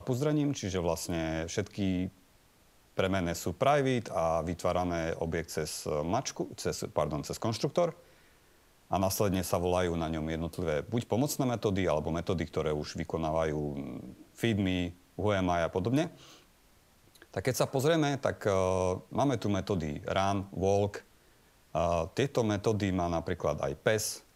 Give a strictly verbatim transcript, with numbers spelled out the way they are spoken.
pozdraním, čiže vlastne všetky premenné sú private a vytvárame objekt cez mačku, cez, pardon, cez konštruktor a následne sa volajú na ňom jednotlivé buď pomocné metódy, alebo metódy, ktoré už vykonávajú feedme, U M I a podobne. Tak keď sa pozrieme, tak uh, máme tu metódy run, walk. Uh, tieto metódy má napríklad aj P E S,